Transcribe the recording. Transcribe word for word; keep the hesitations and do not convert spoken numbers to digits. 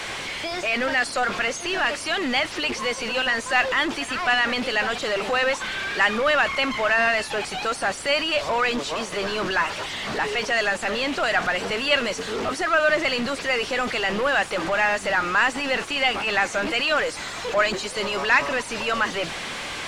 En una sorpresiva acción, Netflix decidió lanzar anticipadamente la noche del jueves la nueva temporada de su exitosa serie Orange is the New Black. La fecha de lanzamiento era para este viernes. Observadores de la industria dijeron que la nueva temporada será más divertida que las anteriores. Orange is the New Black recibió más de